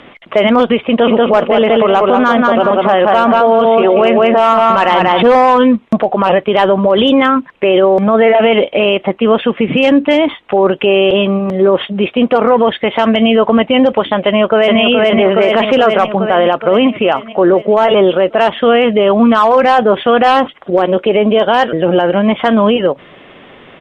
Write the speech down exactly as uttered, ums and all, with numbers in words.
Tenemos distintos cuarteles por la zona, en Torremocha del Campo, Sigüenza, Maranchón, un poco más retirado Molina, pero no debe haber eh, efectivos suficientes porque en los distintos robos que se han venido cometiendo pues han tenido que venir desde casi la otra punta de la provincia, con lo cual el retraso es de una hora, dos horas, cuando quieren llegar los ladrones han huido.